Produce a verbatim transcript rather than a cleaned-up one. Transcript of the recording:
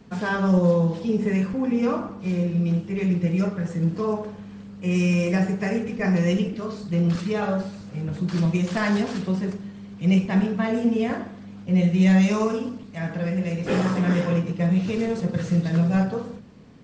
El pasado quince de julio, el Ministerio del Interior presentó eh, las estadísticas de delitos denunciados en los últimos diez años. Entonces, en esta misma línea, en el día de hoy, a través de la Dirección Nacional de Políticas de Género, se presentan los datos